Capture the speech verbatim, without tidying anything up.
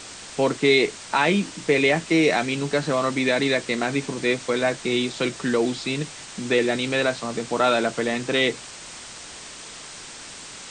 porque hay peleas que a mí nunca se van a olvidar y la que más disfruté fue la que hizo el closing del anime de la segunda temporada, la pelea entre